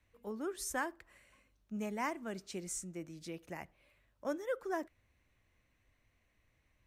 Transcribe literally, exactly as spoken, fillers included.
olursak neler var içerisinde diyecekler. Onlara kulak